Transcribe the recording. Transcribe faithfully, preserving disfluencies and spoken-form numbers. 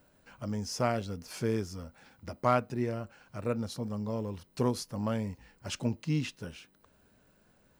a mensagem da defesa da pátria. A Rádio Nacional de Angola trouxe também as conquistas